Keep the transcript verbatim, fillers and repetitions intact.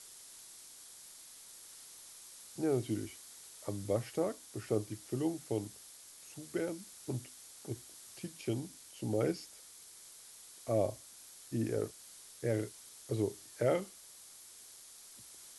Ja, natürlich. Am Waschtag bestand die Füllung von Zubern und Bottichen zumeist A. E R, R, also R,